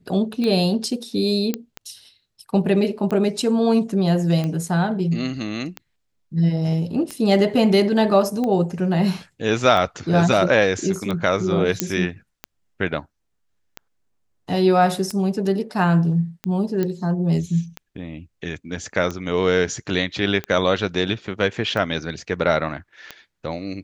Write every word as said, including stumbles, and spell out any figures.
um cliente que, que comprome- comprometia muito minhas vendas, sabe? Uhum. É, enfim, é depender do negócio do outro, né? Exato, Eu acho exato. É, esse, no isso, eu caso, acho isso, esse. Perdão. é, eu acho isso muito delicado, muito delicado mesmo. Sim. E nesse caso, meu, esse cliente, ele, a loja dele fe- vai fechar mesmo, eles quebraram, né? Então,